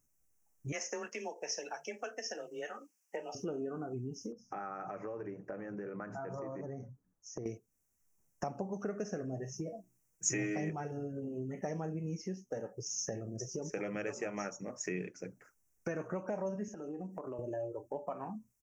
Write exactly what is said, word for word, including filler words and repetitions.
Y este último, que se, ¿a quién fue el que se lo dieron? ¿Que no se lo dieron a Vinicius? A, a Rodri, también del Manchester a City. Rodri, sí. Tampoco creo que se lo merecía. Sí. Me cae mal, me cae mal Vinicius, pero pues se lo merecía un Se lo merecía más, ¿no? Sí, exacto. Pero creo que a Rodri se lo dieron por lo de la Eurocopa, ¿no?